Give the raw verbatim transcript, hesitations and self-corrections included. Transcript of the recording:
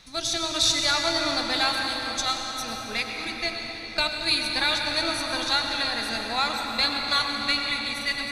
Свършено разширяване на набелязаните участъци на колекторите, както и изграждане на задържателен резервоар с обем от над две хиляди